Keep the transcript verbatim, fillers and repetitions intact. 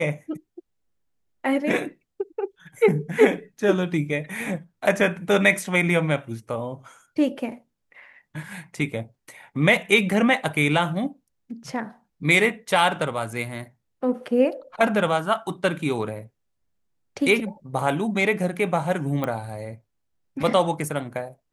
अरे चलो ठीक है। अच्छा तो नेक्स्ट पहेली अब मैं पूछता हूँ। ठीक है। ठीक है। मैं एक घर में अकेला हूँ, अच्छा। मेरे चार दरवाजे हैं, ओके। हर दरवाजा उत्तर की ओर है। ठीक एक है। भालू मेरे घर के बाहर घूम रहा है, बताओ वो किस रंग का है?